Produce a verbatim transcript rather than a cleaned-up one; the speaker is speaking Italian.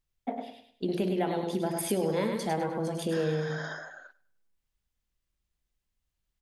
Intendi la motivazione? Cioè è una cosa che...